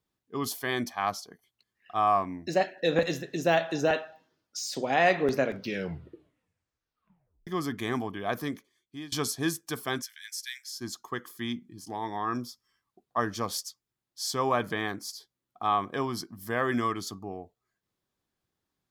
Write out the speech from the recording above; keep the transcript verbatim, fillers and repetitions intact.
It was fantastic. Um, is that is is that is that swag or is that a gamble? I think it was a gamble, dude. I think he's just his defensive instincts, his quick feet, his long arms are just so advanced. Um, it was very noticeable.